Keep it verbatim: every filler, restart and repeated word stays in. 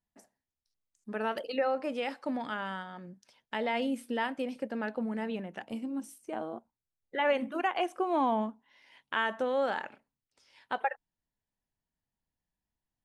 ¿verdad? Y luego que llegas como a, a la isla, tienes que tomar como una avioneta. Es demasiado... La aventura es como a todo dar. Aparte,